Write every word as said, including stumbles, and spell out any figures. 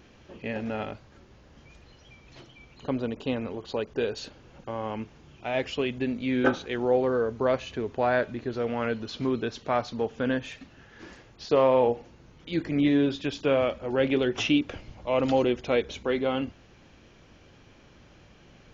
and uh, comes in a can that looks like this. Um, I actually didn't use a roller or a brush to apply it because I wanted the smoothest possible finish. So you can use just a, a regular cheap automotive type spray gun.